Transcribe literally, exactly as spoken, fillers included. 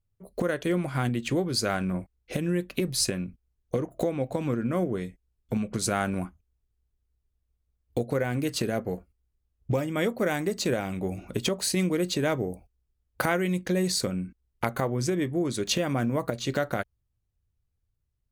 kukura ate y'omuhandiiki w'obuzaano Henrik Ibsen orikukomoka omu Norway omu kuzaanwa. Okuranga ekirabo. Bwanyuma y'okuranga ekirango ekyokusingura ekirabo, Karin Clayson akabuuza ebibuuzo chairman w'akakiiko aka